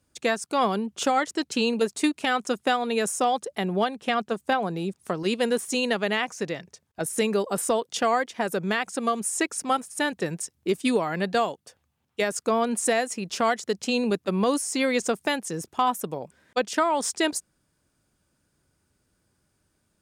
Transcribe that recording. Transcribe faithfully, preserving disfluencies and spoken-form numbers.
Gascon charged the teen with two counts of felony assault and one count of felony for leaving the scene of an accident. A single assault charge has a maximum six-month sentence if you are an adult. Gascon says he charged the teen with the most serious offenses possible. But Charles Stimps